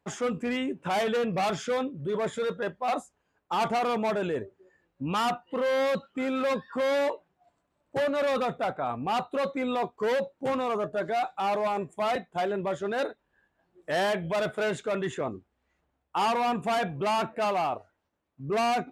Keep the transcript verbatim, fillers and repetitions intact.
Version three Thailand version দুই বছরের papers আঠারো মডেলের মাত্র তিন লক্ষ পনেরো হাজার টাকা, মাত্র তিন লক্ষ পনেরো হাজার টাকা। আর ওয়ান ফাইভ থাইল্যান্ড ভার্সনের একবারে ফ্রেশ কন্ডিশন। আর one five black colour, black